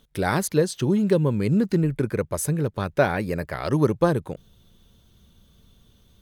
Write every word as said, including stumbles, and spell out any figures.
கிளாஸ்ல சூயிங் கம்ம மென்னு தின்னுட்டு இருக்குற பசங்கள பாத்தா எனக்கு அருவருப்பா இருக்கும்.